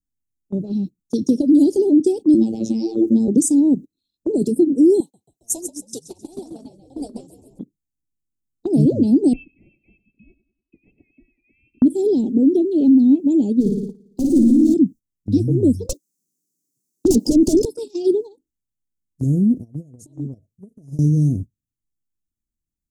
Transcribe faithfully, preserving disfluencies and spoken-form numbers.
Ồ vậy hả? Chị chị không nhớ cái hôm chết nhưng mà đại khái lúc nào biết sao không? Lúc này chị không ưa. Sáng sáng chị cảm thấy là cái này cái này cái này lúc nào cũng mới thấy là đúng giống như em nói, đó là gì? Ở vùng nhân dân ai cũng được hết á. Nhưng mà chân chính có cái hay đúng không? Đúng, rất là hay nha.